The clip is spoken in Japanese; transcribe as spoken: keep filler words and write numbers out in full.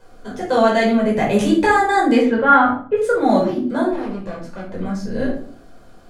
ちょっと話題にも出たエディターなんですが、いつも何のエディターを使ってます？